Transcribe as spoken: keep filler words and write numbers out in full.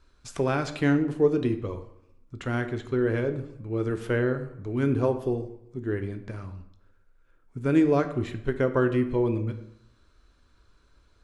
It's the last cairn before the depot. The track is clear ahead, the weather fair, the wind helpful, the gradient down. With any luck, we should pick up our depot in the mid